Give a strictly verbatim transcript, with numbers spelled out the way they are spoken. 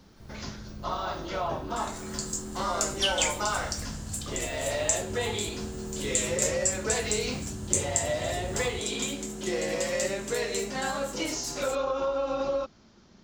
On your mark. On your mark. Get ready. Get ready. Get ready. Get ready now, disco.